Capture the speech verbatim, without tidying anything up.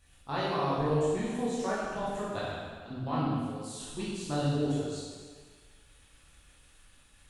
I uh, brought beautiful striped cloth from there, and wonderful, sweet-smelling waters.